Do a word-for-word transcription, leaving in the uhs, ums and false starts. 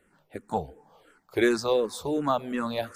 했고, 그래서 수만 명의